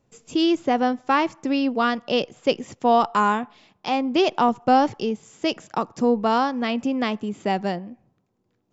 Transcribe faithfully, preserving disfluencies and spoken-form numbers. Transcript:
T seven five three one eight six four R and date of birth is six October nineteen ninety seven